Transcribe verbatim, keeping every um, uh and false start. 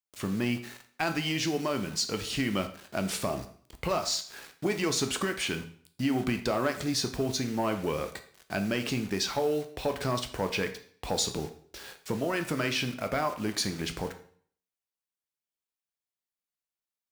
from me and the usual moments of humour and fun. Plus, with your subscription, you will be directly supporting my work and making this whole podcast project possible. For more information about Luke's English Podcast,